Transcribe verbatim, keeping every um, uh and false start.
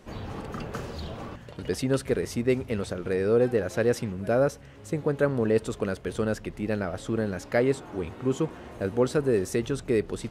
Los vecinos que residen en los alrededores de las áreas inundadas se encuentran molestos con las personas que tiran la basura en las calles o incluso las bolsas de desechos que depositan